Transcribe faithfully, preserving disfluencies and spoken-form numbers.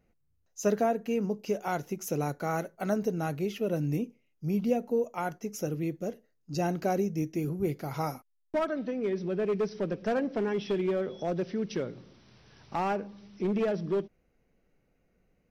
सरकार के मुख्य आर्थिक सलाहकार अनंत नागेश्वरन ने मीडिया को आर्थिक सर्वे पर जानकारी देते हुए कहा, Important thing is whether it is for the current financial year or the future, our India's growth